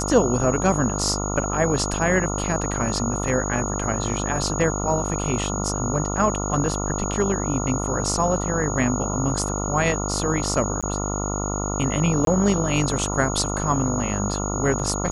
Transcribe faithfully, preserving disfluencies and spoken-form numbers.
still without a governess, but I was tired of catechizing the fair advertisers as to their qualifications and went out on this particular evening for a solitary ramble amongst the quiet Surrey suburbs, in any lonely lanes or scraps of common land where the